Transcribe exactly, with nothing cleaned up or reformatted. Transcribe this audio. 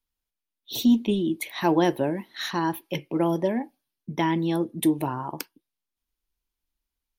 He did, however, have a brother, Daniel Duval.